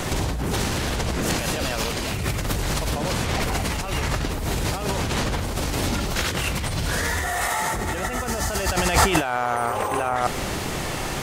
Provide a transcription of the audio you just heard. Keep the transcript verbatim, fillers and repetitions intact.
Méteme algo, por favor. Algo, algo. De vez en cuando sale también aquí la... la...